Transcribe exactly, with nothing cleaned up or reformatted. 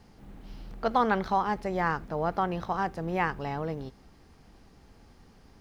ก็ตอนนั้นเขาอาจจะอยากแต่ว่าตอนนี้เขาอาจจะไม่อยากแล้วอะไรอย่างงี้